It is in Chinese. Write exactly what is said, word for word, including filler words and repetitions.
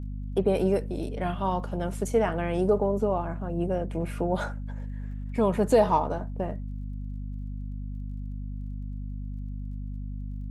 一边一个一，然后可能夫妻两个人一个工作，然后一个读书，这种是最好的。对。